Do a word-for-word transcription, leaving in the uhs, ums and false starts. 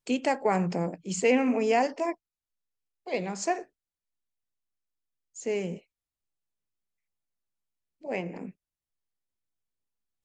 ¿Quita cuánto? ¿Y ser muy alta? Bueno, ser, sí, bueno.